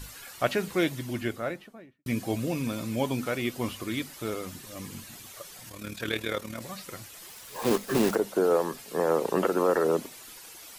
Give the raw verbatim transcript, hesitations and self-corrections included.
Acest proiect de buget are ceva din comun în modul în care e construit în înțelegerea dumneavoastră? Cred că, într-adevăr,